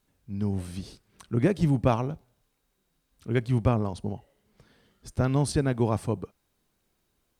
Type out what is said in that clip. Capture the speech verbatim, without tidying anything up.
nos vies. Le gars qui vous parle, le gars qui vous parle là en ce moment, c'est un ancien agoraphobe.